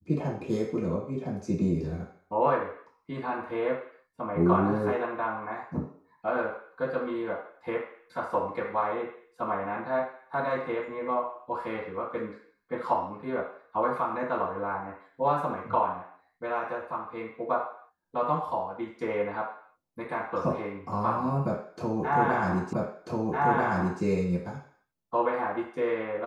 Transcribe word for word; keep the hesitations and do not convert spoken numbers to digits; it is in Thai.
พี่ทันเทปหรือว่าพี่ทันซีดีแล้วครับโอ้ยพี่ทันเทปสมัยโอ้ก่อนนะใครดังๆนะเออก็จะมีแบบเทปสะสมเก็บไว้สมัยนั้นถ้าถ้าได้เทปนี้ก็โอเคถือว่าเป็นเป็นของที่แบบเอาไว้ฟังได้ตลอดเวลาไงเพราะว่าสมัยก่อนเนี่ยเวลาจะฟังเพลงปุ๊บอะเราต้องขอดีเจนะครับในการเปิดเพลงอ๋อฟังแบบโทรโทรไปหาดีแบบโทรโทรไปหาดีเจอย่างเงี้ยปะโทรไปหาดีเจ